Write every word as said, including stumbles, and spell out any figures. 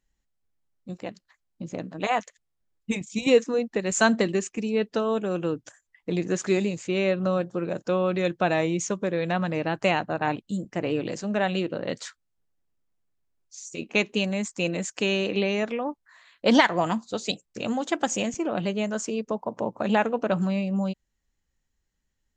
Infierno, infierno Lead. Sí, sí, es muy interesante. Él describe todo lo, lo- él describe el infierno, el purgatorio, el paraíso, pero de una manera teatral increíble. Es un gran libro, de hecho. Sí que tienes, tienes que leerlo. Es largo, ¿no? Eso sí, tienes mucha paciencia y lo vas leyendo así poco a poco. Es largo, pero es muy, muy